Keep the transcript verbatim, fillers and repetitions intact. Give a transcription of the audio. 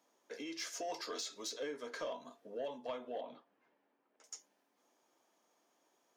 Each fortress was overcome one by one.